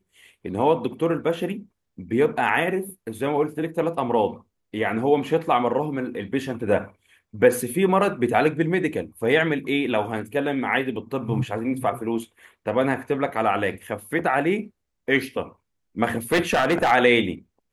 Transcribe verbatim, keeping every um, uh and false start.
ان هو الدكتور البشري بيبقى عارف زي ما قلت لك ثلاث امراض، يعني هو مش هيطلع مراهم ال- البيشنت ده، بس في مرض بيتعالج بالميديكال، فيعمل ايه لو هنتكلم عادي بالطب ومش عايزين ندفع فلوس؟ طب انا هكتب لك على علاج، خفيت عليه قشطه، ما خفتش عليه تعالى لي.